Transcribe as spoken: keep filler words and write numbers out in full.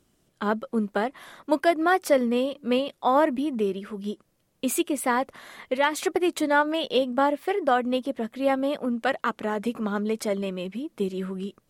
अब उन पर मुकदमा चलने में और भी देरी होगी। इसी के साथ राष्ट्रपति चुनाव में एक बार फिर दौड़ने की प्रक्रिया में उन पर आपराधिक मामले चलने में भी देरी होगी।